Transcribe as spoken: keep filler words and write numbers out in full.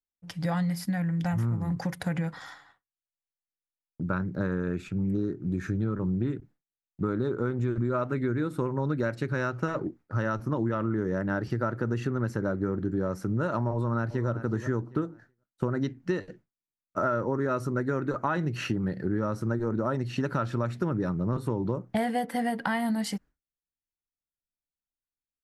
ediyor. Annesini ölümden falan Hmm. kurtarıyor. Ben eee, şimdi düşünüyorum bir böyle önce rüyada görüyor sonra onu gerçek hayata hayatına uyarlıyor. Yani erkek arkadaşını mesela gördü rüyasında ama o zaman erkek arkadaşı yoktu. Sonra gitti eee, o rüyasında gördüğü aynı kişiyi mi rüyasında gördüğü aynı kişiyle karşılaştı mı bir anda nasıl oldu? Evet evet aynen o